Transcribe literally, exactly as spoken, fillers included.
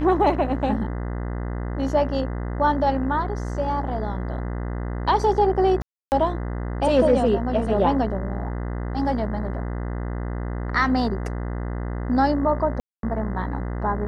Dice aquí, cuando el mar sea redondo. Ah, ese es el clic, ¿verdad? Sí, Este sí, yo, sí, vengo yo, ese yo, ya. vengo yo, vengo yo, vengo yo. América, no invoco tu nombre en vano, Pablo